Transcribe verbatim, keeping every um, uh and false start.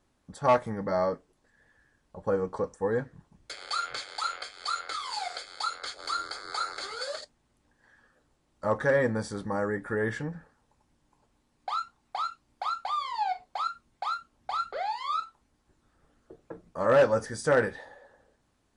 I'm talking about. I'll play a little clip for you. Okay, and this is my recreation. Alright, let's get started.